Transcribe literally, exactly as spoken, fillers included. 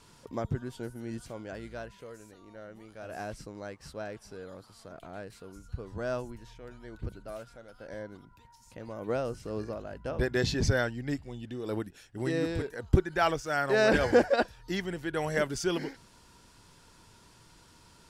My producer for me told me, like, you gotta shorten it, you know what I mean? Gotta add some like swag to it. And I was just like, alright, so we put Rel, we just shortened it, we put the dollar sign at the end and came out Rel, so it was all like dope. That, that shit sound unique when you do it, like when yeah. you put, put the dollar sign on yeah. whatever, even if it don't have the syllable.